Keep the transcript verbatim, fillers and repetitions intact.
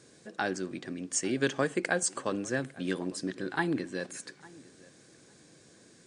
also Vitamin C, wird häufig als Konservierungsmittel eingesetzt.